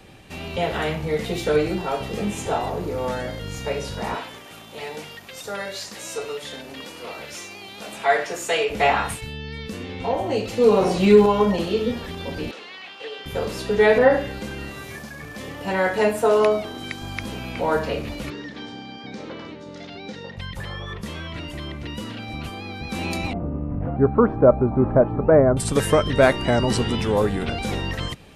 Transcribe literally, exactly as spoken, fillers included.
And I am here to show you how to install your spice rack and storage solution drawers. That's hard to say fast. Only tools you will need will be a Phillips screwdriver, a pen or a pencil, or tape. Your first step is to attach the bands to the front and back panels of the drawer unit.